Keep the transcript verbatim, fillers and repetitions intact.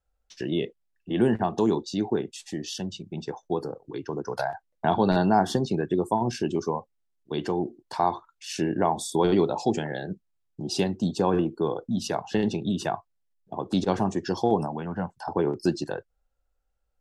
职业，理论上都有机会去申请并且获得维州的州单。然后呢，那申请的这个方式就是说，维州它是让所有的候选人，你先递交一个意向，申请意向，然后递交上去之后呢，维州政府它会有自己的